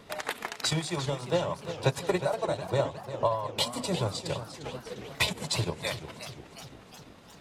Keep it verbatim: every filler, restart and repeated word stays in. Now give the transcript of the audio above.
지훈 씨 오셨는데요. 저 특별히 다른 건 아니고요. 어, 피티 체조 하시죠? 피티 체조.